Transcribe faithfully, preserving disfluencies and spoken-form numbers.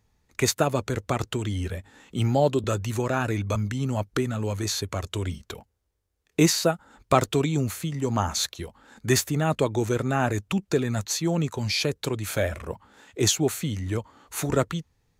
che stava per partorire, in modo da divorare il bambino appena lo avesse partorito. Essa partorì un figlio maschio, destinato a governare tutte le nazioni con scettro di ferro, e suo figlio fu rapito